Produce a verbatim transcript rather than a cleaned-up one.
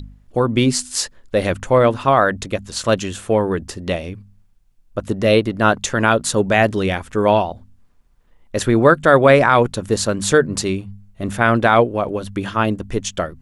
Poor beasts, they have toiled hard to get the sledges forward today. But the day did not turn out so badly after all. As we worked our way out of this uncertainty and found out what was behind the pitch dark